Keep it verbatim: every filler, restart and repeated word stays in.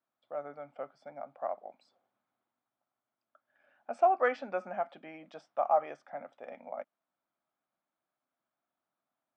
rather than focusing on problems. A celebration doesn't have to be just the obvious kind of thing, like